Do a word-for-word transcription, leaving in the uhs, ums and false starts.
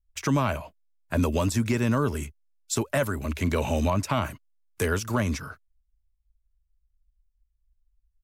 extra mile, and the ones who get in early so everyone can go home on time. There's Grainger,